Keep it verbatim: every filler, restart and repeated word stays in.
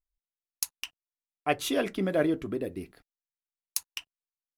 Achiel kimedo ariyo to bedo adek.